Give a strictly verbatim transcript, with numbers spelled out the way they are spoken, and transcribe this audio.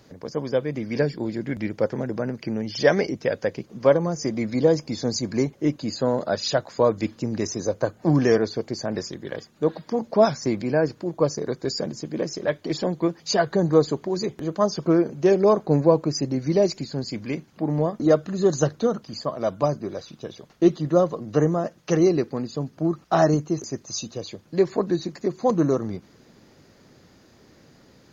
C'est pour ça que vous avez des villages aujourd'hui du département de Bandung qui n'ont jamais été attaqués. Vraiment, c'est des villages qui sont ciblés et qui sont à chaque fois victimes de ces attaques ou les ressortissants de ces villages. Donc pourquoi ces villages, pourquoi ces ressortissants de ces villages? C'est la question que chacun doit se poser. Je pense que dès lors qu'on voit que c'est des villages qui sont ciblés, pour moi, il y a plusieurs acteurs qui sont à la base de la situation et qui doivent vraiment créer les conditions pour arrêter cette situation. Les forces de sécurité font de leur mieux.